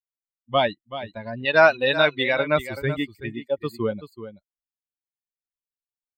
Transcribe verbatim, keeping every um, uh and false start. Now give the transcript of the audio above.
Bai, bai. Eta gainera lehenak bigarrena zuzenki kritikatu zuena.